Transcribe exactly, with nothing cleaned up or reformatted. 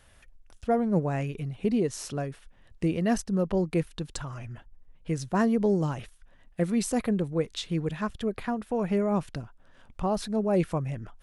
throwing away in hideous sloth the inestimable gift of time, his valuable life, every second of which he would have to account for hereafter, passing away from him